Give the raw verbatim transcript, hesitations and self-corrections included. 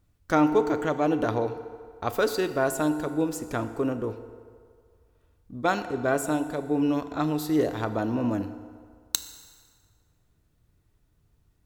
Kanko kakraba no da hɔ. Afasu ebaasa nka bom si kanko no do. Ban ebaasa nka bom no ahosu yɛ ahaban momon.